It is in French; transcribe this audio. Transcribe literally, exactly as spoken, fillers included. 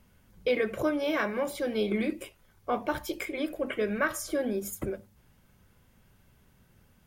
est le premier à mentionner Luc, en particulier contre le marcionisme.